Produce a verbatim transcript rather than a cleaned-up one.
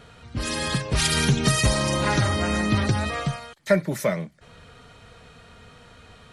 ท่านผู้ฟัง